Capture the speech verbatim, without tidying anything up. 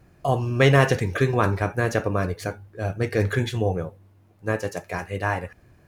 อ๋อไม่น่าจะถึงครึ่งวันครับน่าจะประมาณอีกสักเอ่อไม่เกินครึ่งชั่วโมงเดี๋ยวน่าจะจัดการให้ได้นะครับ